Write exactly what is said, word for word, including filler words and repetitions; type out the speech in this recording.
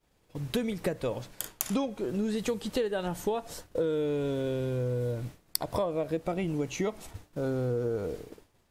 en deux mille quatorze. Donc nous étions quittés la dernière fois euh, après avoir réparé une voiture. Euh,